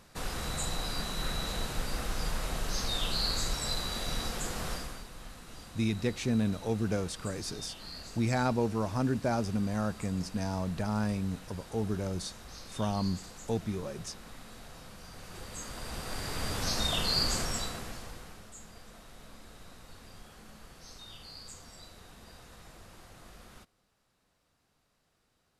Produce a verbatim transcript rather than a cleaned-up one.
The addiction and overdose crisis. We have over one hundred thousand Americans now dying of overdose from opioids.